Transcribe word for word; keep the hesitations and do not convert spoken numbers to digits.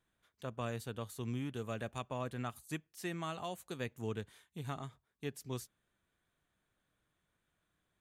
Dabei ist er doch so müde, weil der Papa heute Nacht siebzehn Mal aufgeweckt wurde. Ja, jetzt muss...